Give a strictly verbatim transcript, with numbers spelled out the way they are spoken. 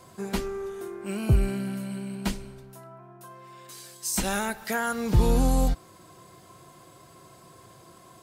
hmm. Seakan bu